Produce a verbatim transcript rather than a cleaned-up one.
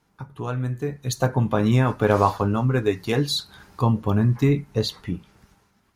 Actualmente esta compañía opera bajo el nombre de Jelcz Componenty S P